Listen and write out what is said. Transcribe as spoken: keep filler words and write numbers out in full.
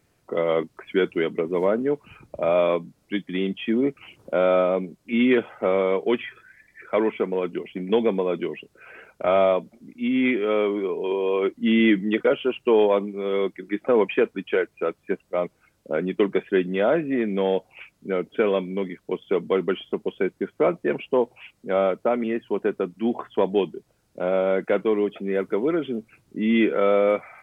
к, к свету и образованию, предприимчивы и очень хорошая молодежь, и много молодежи. И, и мне кажется, что Кыргызстан вообще отличается от всех стран не только Средней Азии, но в целом многих большинства постсоветских стран тем, что там есть вот этот дух свободы, который очень ярко выражен. И